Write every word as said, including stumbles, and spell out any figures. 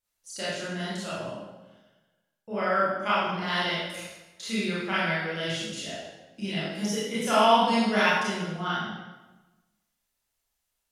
It's detrimental or problematic to your primary relationship, you know, because it, it's all been wrapped into one.